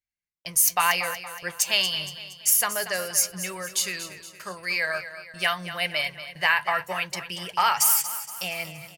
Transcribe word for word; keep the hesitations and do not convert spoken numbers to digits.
inspire, retain some of those newer to career young women that are going to be us in